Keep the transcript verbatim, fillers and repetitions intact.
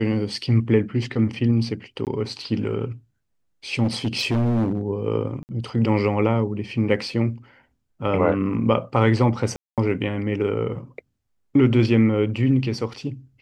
Euh, ce qui me plaît le plus comme film, c'est plutôt euh, style euh, science-fiction ou euh, des trucs dans ce genre-là, ou des films d'action. Ouais. Euh, bah, par exemple, récemment, j'ai bien aimé le, le deuxième euh, Dune qui est sorti.